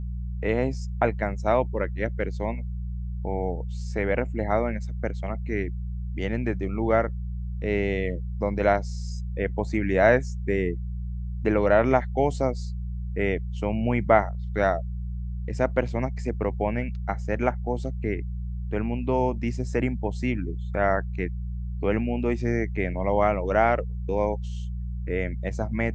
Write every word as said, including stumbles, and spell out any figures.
es alcanzado por aquellas personas o se ve reflejado en esas personas que vienen desde un lugar eh, donde las eh, posibilidades de, de lograr las cosas eh, son muy bajas. O sea, esas personas que se proponen hacer las cosas que todo el mundo dice ser imposibles, o sea, que todo el mundo dice que no lo va a lograr, todos eh, esas metas